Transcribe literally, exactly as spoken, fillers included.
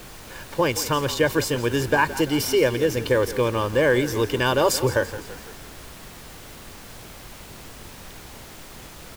Points, Thomas Jefferson with his back to D C. I mean, he doesn't care what's going on there. He's looking out elsewhere.